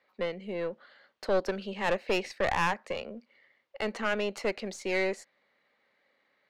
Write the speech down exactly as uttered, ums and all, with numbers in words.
who told him he had a face for acting, and Tommy took him seriously.